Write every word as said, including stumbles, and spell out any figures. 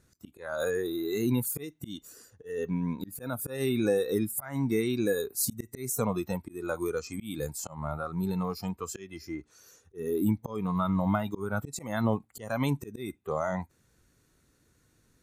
E in effetti ehm, il Fianna Fáil e il Fine Gael si detestano dai tempi della guerra civile, insomma dal millenovecentosedici eh, in poi non hanno mai governato insieme, hanno chiaramente detto anche